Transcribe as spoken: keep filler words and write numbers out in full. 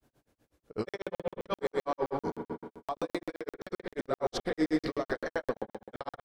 laying on the belly in our room. I lay there living in our cage like an animal. And I